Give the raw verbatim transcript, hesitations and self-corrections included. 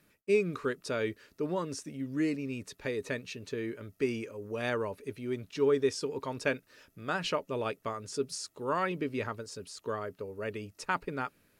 in crypto, the ones that you really need to pay attention to and be aware of. If you enjoy this sort of content, mash up the like button, subscribe if you haven't subscribed already, tap in that